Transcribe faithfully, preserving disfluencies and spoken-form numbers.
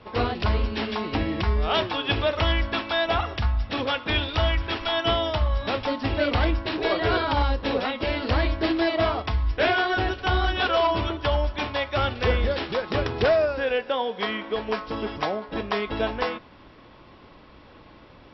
तुझ पे राइट मेरा, तू है डिलाइट मेरा, तुझ पे राइट मेरा, तू है डिलाइट मेरा, तेरा लगता है रोग चौंकने का नहीं, तेरे डॉगी को मुझ पे भौंकने का नहीं।